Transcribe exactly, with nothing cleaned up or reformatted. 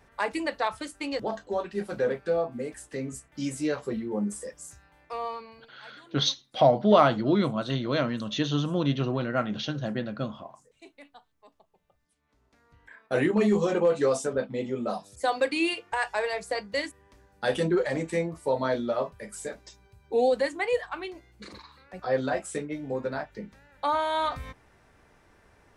I think the toughest thing is... What quality of a director makes things easier for you on the sets? Um, 就是跑步啊、游泳啊这些有氧运动，其实是目的就是为了让你的身材变得更好。A rumor you heard about yourself that made you laugh. Somebody, I, I mean, I've said this. I can do anything for my love except. Oh, there's many. I mean, I, I like singing more than acting. Uh.